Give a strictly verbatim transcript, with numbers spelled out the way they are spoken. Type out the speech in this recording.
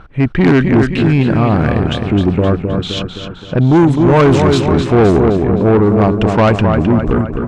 He peered with keen eyes through the darkness, and moved noiselessly forward in order not to frighten the weeper.